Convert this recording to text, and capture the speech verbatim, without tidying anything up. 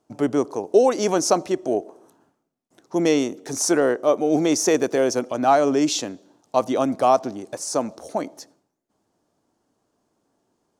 biblical, or even some people who may consider, uh, who may say that there is an annihilation of the ungodly at some point.